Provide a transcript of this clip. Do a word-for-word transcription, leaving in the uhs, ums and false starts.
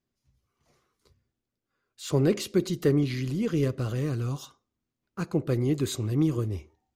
Son ex-petite amie Julie réapparaît alors, accompagnée de son ami René.